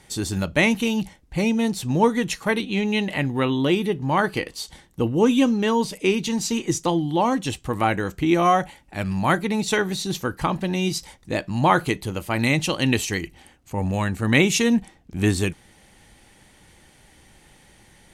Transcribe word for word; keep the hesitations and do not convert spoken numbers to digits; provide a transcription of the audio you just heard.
in the banking, payments, mortgage, credit union, and related markets. The William Mills Agency is the largest provider of P R and marketing services for companies that market to the financial industry. For more information, visit